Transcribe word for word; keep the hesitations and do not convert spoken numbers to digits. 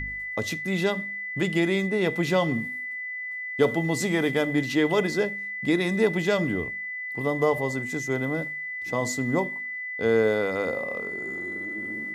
açıklayacağım ve gereğinde yapacağım. Yapılması gereken bir şey var ise gereğinde yapacağım diyorum. Buradan daha fazla bir şey söyleme şansım yok. Ee,